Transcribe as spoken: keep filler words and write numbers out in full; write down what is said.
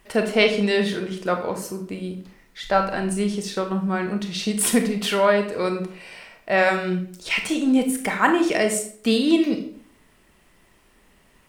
technisch und ich glaube auch so die Stadt an sich ist schon nochmal ein Unterschied zu Detroit und ähm, ich hatte ihn jetzt gar nicht als den